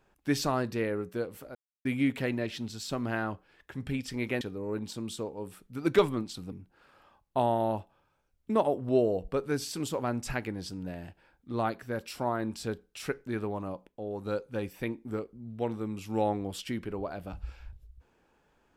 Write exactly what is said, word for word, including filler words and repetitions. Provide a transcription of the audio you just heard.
this idea of that the U K nations are somehow competing against each other, or in some sort of that the governments of them are not at war, but there's some sort of antagonism there, like they're trying to trip the other one up, or that they think that one of them's wrong or stupid or whatever.